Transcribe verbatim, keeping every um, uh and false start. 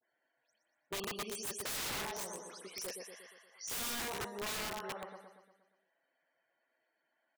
Mais il existe sans plus, sans le noir blanc.